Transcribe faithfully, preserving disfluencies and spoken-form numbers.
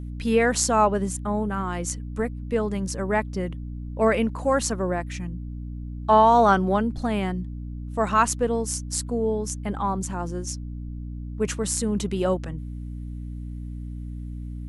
Pierre saw with his own eyes brick buildings erected or in course of erection, all on one plan for hospitals, schools, and almshouses, which were soon to be open.